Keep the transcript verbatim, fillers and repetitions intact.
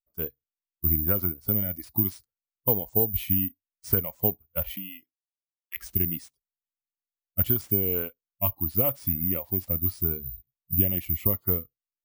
se utilizează de asemenea discurs homofob și xenofob, dar și extremist. Aceste acuzații au fost aduse Dianei Șoșoacă